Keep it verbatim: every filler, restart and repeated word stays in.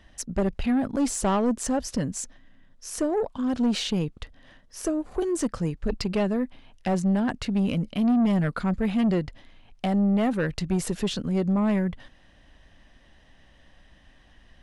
but apparently solid substance, so oddly shaped, so whimsically put together as not to be in any manner comprehended, and never to be sufficiently admired.